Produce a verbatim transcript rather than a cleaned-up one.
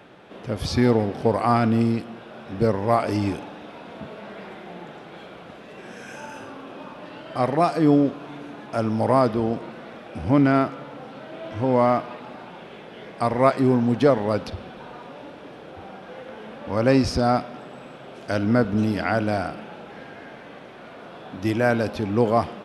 تفسير القرآن بالرأي. الرأي المراد هنا هو الرأي المجرد، وليس المبني على دلالة اللغة